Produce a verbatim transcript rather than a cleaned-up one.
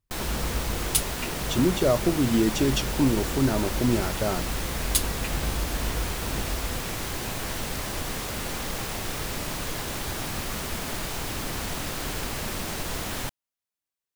Kimu kyakubiri eky'ekikumi ofuna amakumi ataano.